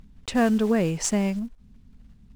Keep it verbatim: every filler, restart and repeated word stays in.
turned away, saying,